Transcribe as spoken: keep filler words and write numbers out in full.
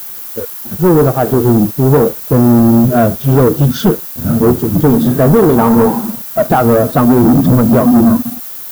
肉类的话就是以猪肉跟呃鸡肉、鸡翅为主，这也是在肉类当中呃价格相对成本比较低的。